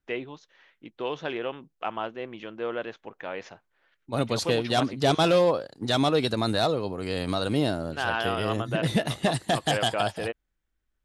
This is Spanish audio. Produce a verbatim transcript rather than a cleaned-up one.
de hijos y todos salieron a más de millón de dólares por cabeza. Bueno, Que no pues fue que mucho llam- más incluso. llámalo, llámalo y que te mande algo, porque madre mía, o sea, Nada, no, no va a que... mandar, no, no, no creo que va a hacer